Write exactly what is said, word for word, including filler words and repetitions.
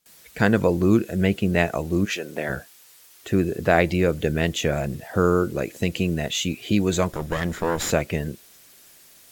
kind of allude making that allusion there to the, the idea of dementia and her like thinking that she he was Uncle Ben for a second.